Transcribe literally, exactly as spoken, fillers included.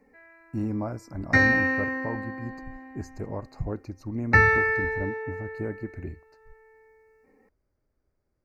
Ehemals ein Alm- und Bergbaugebiet ist der Ort heute zunehmend durch den Fremdenverkehr geprägt.